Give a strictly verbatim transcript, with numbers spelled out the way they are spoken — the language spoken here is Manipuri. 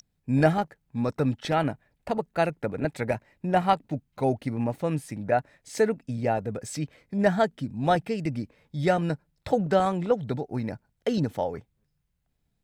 ꯅꯍꯥꯛ ꯃꯇꯝꯆꯥꯅ ꯊꯕꯛ ꯀꯥꯔꯛꯇꯕ ꯅꯠꯇ꯭ꯔꯒ ꯅꯍꯥꯛꯄꯨ ꯀꯧꯈꯤꯕ ꯃꯐꯝꯁꯤꯡꯗ ꯁꯔꯨꯛ ꯌꯥꯗꯕ ꯑꯁꯤ ꯅꯍꯥꯛꯀꯤ ꯃꯥꯏꯀꯩꯗꯒꯤ ꯌꯥꯝꯅ ꯊꯧꯗꯥꯡ ꯂꯧꯗꯕ ꯑꯣꯏꯅ ꯑꯩꯅ ꯐꯥꯎꯏ꯫